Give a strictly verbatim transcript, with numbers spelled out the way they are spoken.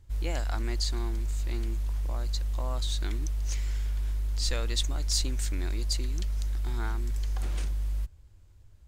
yeah, I made something quite awesome. So this might seem familiar to you. Um,